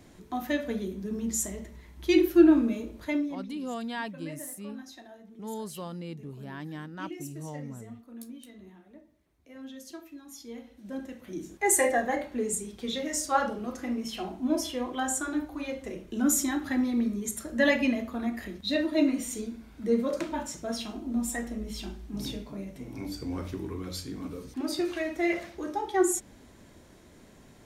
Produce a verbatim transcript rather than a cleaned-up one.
En février deux mille sept, qu'il fut nommé premier ministre. Onye a ga-esi n'ụzọ na-edoghị anya napụ ihe o nwere. Et en gestion financière d'entreprise. Et c'est avec plaisir que je reçois dans notre émission Monsieur Lassana Kouyaté, l'ancien Premier ministre de la Guinée-Conakry. Je vous remercie de votre participation dans cette émission, Monsieur Kouyaté. C'est moi qui vous remercie, madame. Monsieur Kouyaté, autant qu'ancien